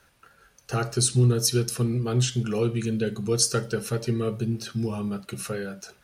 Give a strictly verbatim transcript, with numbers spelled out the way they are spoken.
Tag des Monats wird von manchen Gläubigen der Geburtstag der Fatima bint Muhammad gefeiert.